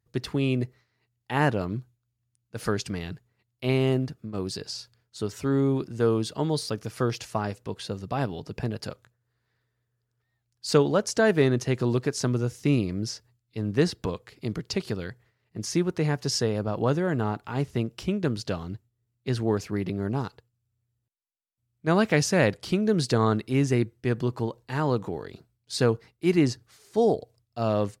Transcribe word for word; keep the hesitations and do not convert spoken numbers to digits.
between Adam, the first man, and Moses. So through those, almost like the first five books of the Bible, the Pentateuch. So let's dive in and take a look at some of the themes in this book in particular and see what they have to say about whether or not I think Kingdom's Dawn is worth reading or not. Now, like I said, Kingdom's Dawn is a biblical allegory, so it is full of